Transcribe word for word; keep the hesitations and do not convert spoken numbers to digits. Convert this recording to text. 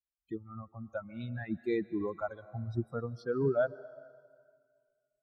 que uno no contamina y que tú lo cargas como si fuera un celular.